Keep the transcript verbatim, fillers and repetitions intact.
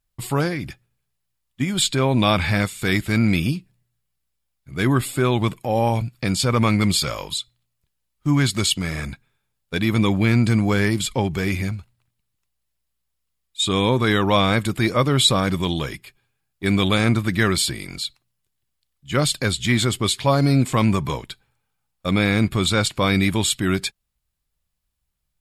afraid? Do you still not have faith in me?" They were filled with awe and said among themselves, "Who is this man, that even the wind and waves obey him?" So they arrived at the other side of the lake, in the land of the Gerasenes. Just as Jesus was climbing from the boat, a man possessed by an evil spirit